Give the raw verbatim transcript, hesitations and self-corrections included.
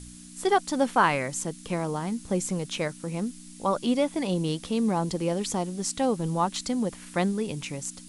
"Sit up to the fire," said Caroline, placing a chair for him, while Edith and Amy came round to the other side of the stove and watched him with friendly interest.